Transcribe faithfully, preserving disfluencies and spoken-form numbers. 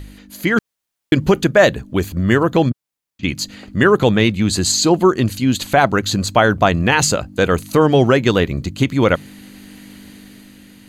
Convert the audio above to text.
Fear has been put to bed with Miracle Made sheets. Miracle Made uses silver-infused fabrics inspired by NASA that are thermoregulating to keep you at a